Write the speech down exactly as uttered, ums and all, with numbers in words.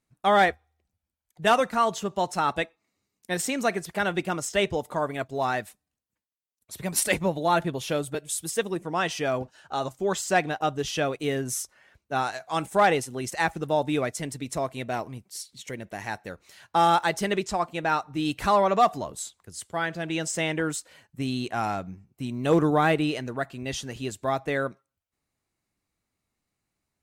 All right. Another college football topic, and it seems like it's kind of become a staple of Carving Up Live. It's become a staple of a lot of people's shows, but specifically for my show, uh, the fourth segment of the show is, uh, on Fridays at least, after the Vol View, I tend to be talking about, let me straighten up that hat there. Uh, I tend to be talking about the Colorado Buffaloes, because it's primetime Deion Sanders, the, um, the notoriety and the recognition that he has brought there.